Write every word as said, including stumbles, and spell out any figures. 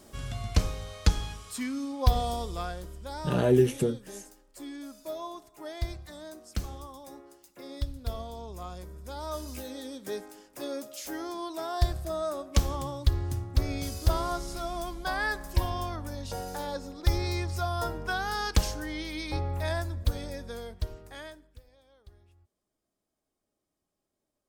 Ah, listo.